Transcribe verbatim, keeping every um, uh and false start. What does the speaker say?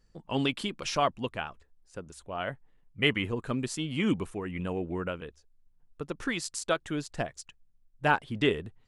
"Only keep a sharp lookout," said the squire. "Maybe he'll come to see you before you know a word of it." But the priest stuck to his text. That he did,